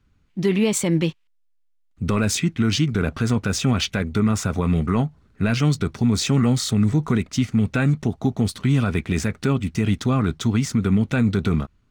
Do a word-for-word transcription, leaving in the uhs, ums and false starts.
de l'U S M B. Dans la suite logique de la présentation hashtag Demain Savoie Mont-Blanc, l'agence de promotion lance son nouveau collectif montagne pour co-construire avec les acteurs du territoire le tourisme de montagne de demain.